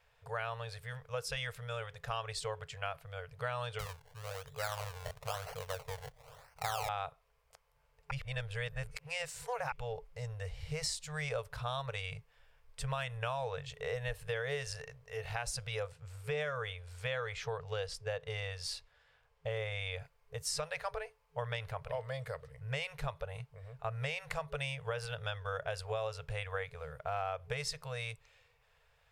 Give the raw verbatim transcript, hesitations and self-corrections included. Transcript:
Groundlings. If you're, let's say you're familiar with the Comedy Store, but you're not familiar with the Groundlings, or familiar with the Groundlings, uh, you know, people in the history of comedy, to my knowledge, and if there is, it has to be a very, very short list. That is a, it's Sunday Company or Main Company? Oh, Main Company. Main Company, mm-hmm. a Main Company resident member as well as a paid regular. Uh, basically,